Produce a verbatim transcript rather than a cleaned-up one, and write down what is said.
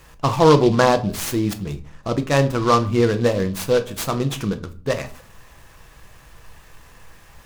A horrible madness seized me. I began to run here and there in search of some instrument of death.